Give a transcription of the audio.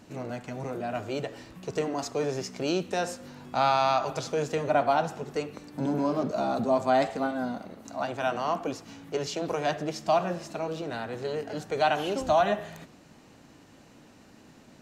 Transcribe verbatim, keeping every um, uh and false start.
não, não é que é um olhar à vida, que eu tenho umas coisas escritas, uh, outras coisas eu tenho gravadas, porque tem no, no ano uh, do AVAEC lá, na, lá em Veranópolis, eles tinham um projeto de histórias extraordinárias. Eles, eles pegaram a minha história